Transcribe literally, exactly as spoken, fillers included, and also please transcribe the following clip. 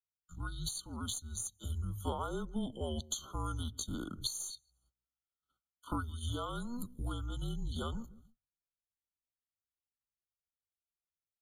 resources and viable alternatives for young women and young